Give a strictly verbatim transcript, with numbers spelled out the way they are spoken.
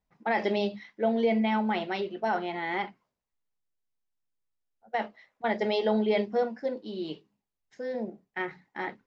มันอาจจะมีโรงเรียนแนวใหม่มาอีกหรือเปล่าไงนะแบบมันอาจจะมีโรงเรียนเพิ่มขึ้นอีกซึ่งอ่ะอ่ะ